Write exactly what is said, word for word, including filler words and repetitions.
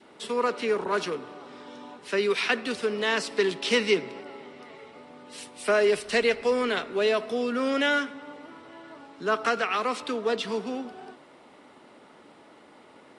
سورة الرجل فيحدث الناس بالكذب فيفترقون ويقولون لقد عرفت وجهه